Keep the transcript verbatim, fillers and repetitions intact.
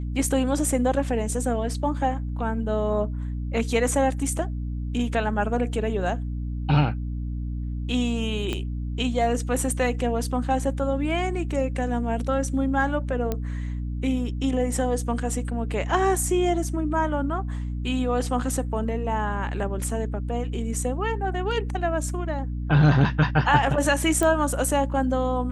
y estuvimos haciendo referencias a Bob Esponja cuando él quiere ser artista y Calamardo le quiere ayudar. Ajá. Y, y ya después este de que Bob Esponja hace todo bien y que Calamardo es muy malo, pero... Y, y le dice a Bob Esponja así como que, ah, sí, eres muy malo, ¿no? Y Bob Esponja se pone la, la bolsa de papel y dice, bueno, de vuelta a la basura. Ah, pues así somos, o sea, cuando